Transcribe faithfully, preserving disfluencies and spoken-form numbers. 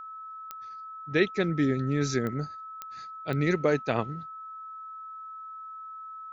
They can be a museum, a nearby town